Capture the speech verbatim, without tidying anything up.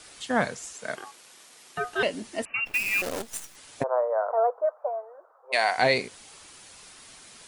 trust. So. Good. Can I, uh... I like your pins. Yeah, I...